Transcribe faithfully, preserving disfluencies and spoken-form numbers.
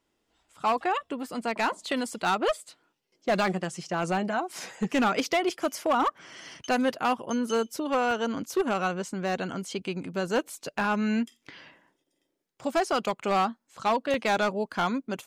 Frauke, du bist unser Gast. Schön, dass du da bist. Ja, danke, dass ich da sein darf. Genau, ich stelle dich kurz vor, damit auch unsere Zuhörerinnen und Zuhörer wissen, wer denn uns hier gegenüber sitzt. Ähm, Professor Doktor Frauke Gerda Rohkamp mit